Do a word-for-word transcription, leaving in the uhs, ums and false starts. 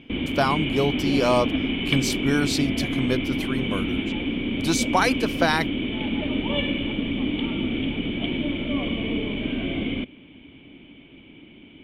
found guilty of conspiracy to commit the three murders, despite the fact